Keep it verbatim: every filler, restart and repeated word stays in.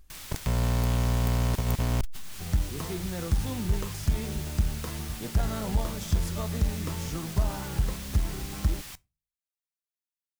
Який нерозумний світ, яка нервова, що сходить журба.